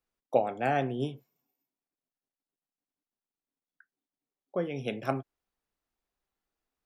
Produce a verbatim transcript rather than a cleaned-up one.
ก่อนหน้านี้ก็ยังเห็นทำ